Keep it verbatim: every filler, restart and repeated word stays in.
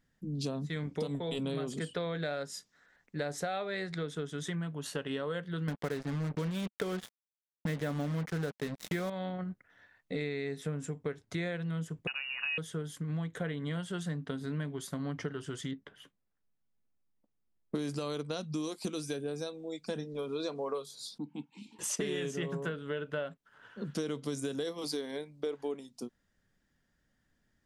Ya, Sí, un poco también hay más que osos. todo las, las aves, los osos sí me gustaría verlos, me parecen muy bonitos, me llama mucho la atención, eh, son súper tiernos, súper osos, muy cariñosos, entonces me gustan mucho los ositos. Pues la verdad, dudo que los de allá sean muy cariñosos y amorosos, Sí, es cierto, pero, es verdad. pero pues de lejos se deben ver bonitos.